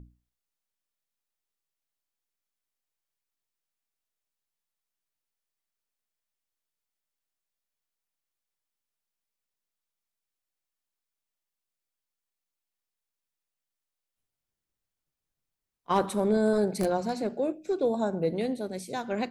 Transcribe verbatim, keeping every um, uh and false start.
아, 저는 제가 사실 골프도 한 몇 년 전에 시작을